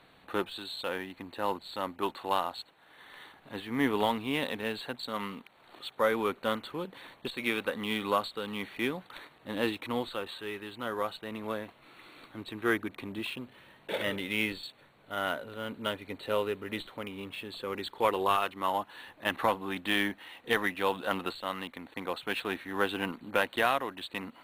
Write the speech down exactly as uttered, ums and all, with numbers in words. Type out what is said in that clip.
purposes, so you can tell it's um, built to last. As we move along here, it has had some spray work done to it, just to give it that new luster, new feel. And as you can also see, there's no rust anywhere, and it's in very good condition. And it is, uh, I don't know if you can tell there, but it is twenty inches, so it is quite a large mower, and probably do every job under the sun that you can think of, especially if you're a resident backyard or just in